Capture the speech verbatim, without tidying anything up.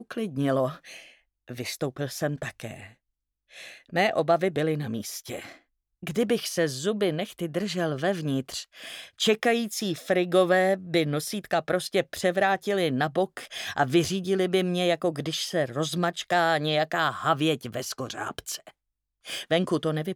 uklidnilo. Vystoupil jsem také. Mé obavy byly na místě. Kdybych se zuby nehty držel vevnitř, čekající frigové by nosítka prostě převrátili na bok a vyřídili by mě, jako když se rozmačká nějaká havěť ve skořápce. Venku to nevypadalo